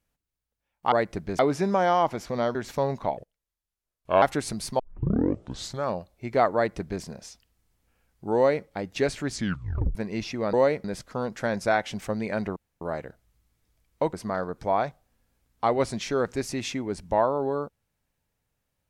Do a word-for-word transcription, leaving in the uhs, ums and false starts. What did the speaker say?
I write to business. I was in my office when I heard his phone call. After some small snow, he got right to business. Roy, I just received an issue on Roy and this current transaction from the underwriter. Okay, was my reply. I wasn't sure if this issue was borrower